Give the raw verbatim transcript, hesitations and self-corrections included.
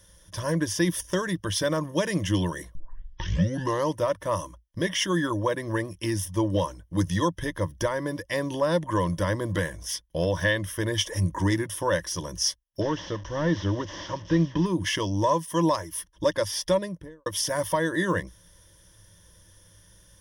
Time to save thirty percent on wedding jewelry. Blue Nile dot com. Make sure your wedding ring is the one with your pick of diamond and lab-grown diamond bands, all hand-finished and graded for excellence. Or surprise her with something blue she'll love for life, like a stunning pair of sapphire earrings.